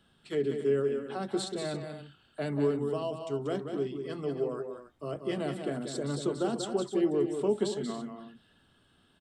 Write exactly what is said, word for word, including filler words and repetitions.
located there in Pakistan and were involved directly in the war uh, in Afghanistan. And so that's what they were focusing on.